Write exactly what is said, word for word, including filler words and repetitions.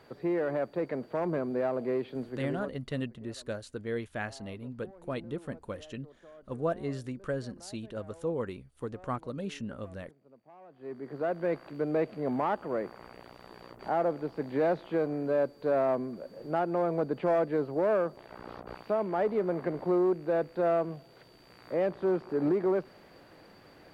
here have taken from him the allegations. They are not intended to discuss the very fascinating but quite different question of what is the present seat of authority for the proclamation of that. Because I've been making a mockery out of the suggestion that, um, not knowing what the charges were, some might even conclude that um, answers to legalists